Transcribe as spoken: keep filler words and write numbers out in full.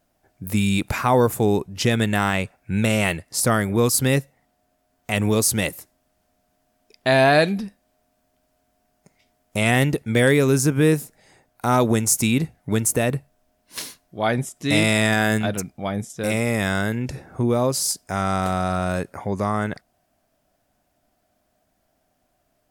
the powerful Gemini Man, starring Will Smith and Will Smith. And? And Mary Elizabeth uh, Winstead. Winstead. Weinstein? And, I don't, Weinstead. And who else? Uh, hold on.